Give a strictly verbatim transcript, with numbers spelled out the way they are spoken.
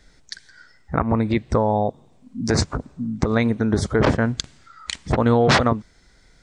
and I'm gonna give the this the link in the description. So when you open up